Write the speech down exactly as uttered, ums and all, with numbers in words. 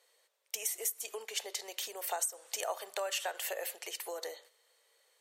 Dies ist die ungeschnittene Kinofassung, die auch in Deutschland veröffentlicht wurde.